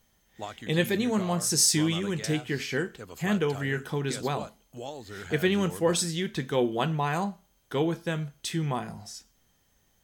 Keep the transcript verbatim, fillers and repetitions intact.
Lock your and if anyone car, wants to sue you and gas, take your shirt, hand over tire, your coat as well. If anyone forces you to go one mile, go with them two miles.